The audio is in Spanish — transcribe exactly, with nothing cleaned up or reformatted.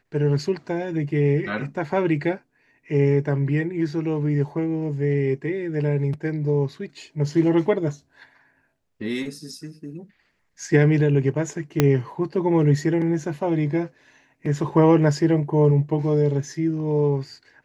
Pero resulta de que Claro. esta fábrica eh, también hizo los videojuegos de E T de la Nintendo Switch. No sé si lo recuerdas. Sí, sí, sí, sí, sí. Sí, ah, mira, lo que pasa es que justo como lo hicieron en esa fábrica, esos juegos nacieron con un poco de residuos